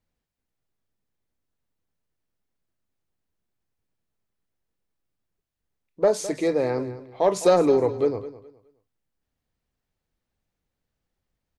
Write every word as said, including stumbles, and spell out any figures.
بس كده يا عم، حوار سهل وربنا.